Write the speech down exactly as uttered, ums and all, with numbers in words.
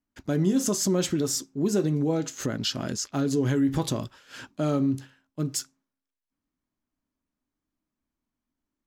Bei mir ist das zum Beispiel das Wizarding World Franchise, also Harry Potter. Ähm, und